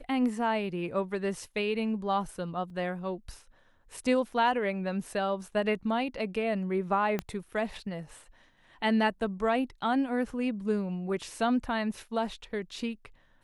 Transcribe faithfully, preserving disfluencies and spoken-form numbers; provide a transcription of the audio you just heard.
anxiety over this fading blossom of their hopes, still flattering themselves that it might again revive to freshness, and that the bright unearthly bloom which sometimes flushed her cheek